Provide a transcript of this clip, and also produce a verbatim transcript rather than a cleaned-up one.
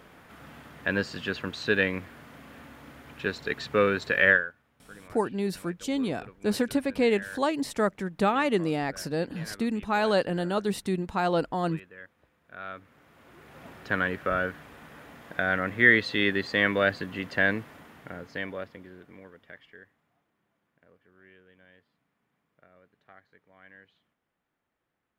And this is just from sitting just exposed to air. Port News, Virginia. The certificated flight instructor died in the accident. A student pilot and another student pilot on uh, ten ninety-five. And on here you see the sandblasted G ten. Uh, sandblasting gives it more of a texture. It looks really nice uh, with the toxic liners.